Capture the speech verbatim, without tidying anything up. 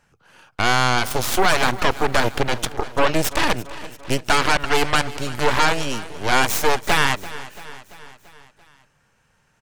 Ah, sesuai lah kau pun dah kena jemput polis kan. Ditahan reman tiga hari. Rasakan.